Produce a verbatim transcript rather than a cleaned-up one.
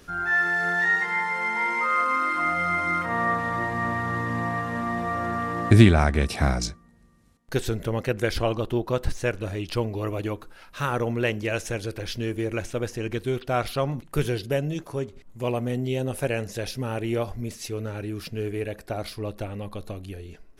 Világegyház. Köszöntöm a kedves hallgatókat, Szerdahelyi Csongor vagyok. Három lengyel szerzetes nővér lesz a beszélgető társam. Közös bennük, hogy valamennyien a Ferences Mária Misszionárius Nővérek Társulatának a tagjai.